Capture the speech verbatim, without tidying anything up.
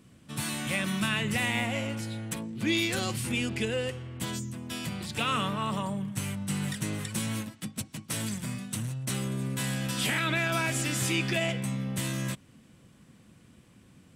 And my last real feel good is gone. Tell me what's the secret